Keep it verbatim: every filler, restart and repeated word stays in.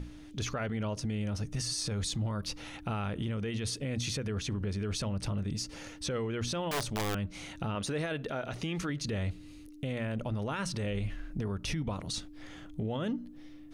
describing it all to me, and I was like, this is so smart. Uh, you know, they just, and she said they were super busy. They were selling a ton of these. So they were selling all this wine. Um, so they had a, a theme for each day. And on the last day, there were two bottles. One